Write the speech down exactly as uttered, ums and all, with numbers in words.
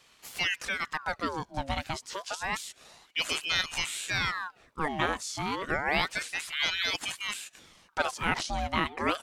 Sadly, the movie Leviticus teaches us it is not just sin, or not sin, or righteousness, unrighteousness, but it's actually that great